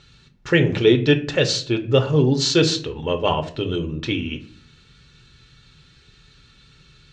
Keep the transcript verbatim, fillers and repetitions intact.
Prinkley detested the whole system of afternoon tea.